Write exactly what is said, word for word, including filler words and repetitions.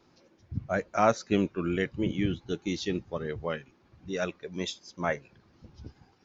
I asked him to let me use the kitchen for a while. The alchemist smiled.